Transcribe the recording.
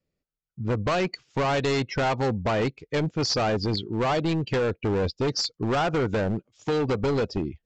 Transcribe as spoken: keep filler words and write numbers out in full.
The Bike Friday travel bike emphasizes riding characteristics rather than foldability.